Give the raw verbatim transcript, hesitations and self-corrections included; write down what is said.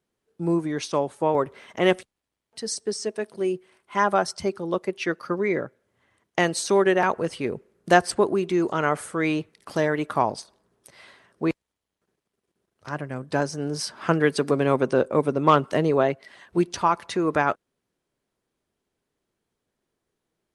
move your soul forward. And if you want to specifically have us take a look at your career and sort it out with you, that's what we do on our free clarity calls. We, I don't know, dozens, hundreds of women over the over the month. Anyway, we talk to about